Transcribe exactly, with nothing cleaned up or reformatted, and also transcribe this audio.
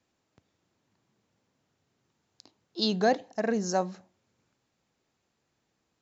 игорь рызов